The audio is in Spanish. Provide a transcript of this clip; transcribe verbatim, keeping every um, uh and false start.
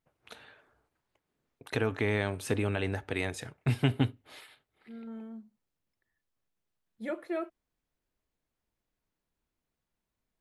Creo que sería una linda experiencia. Mm, yo creo